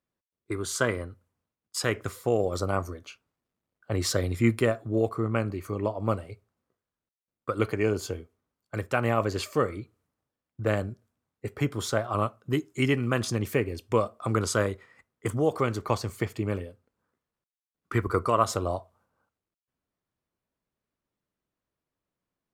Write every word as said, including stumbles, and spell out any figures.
He was saying, take the four as an average. And he's saying, if you get Walker and Mendy for a lot of money, but look at the other two. And if Dani Alves is free, then if people say, he didn't mention any figures, but I'm going to say, if Walker ends up costing fifty million, people go, God, that's a lot.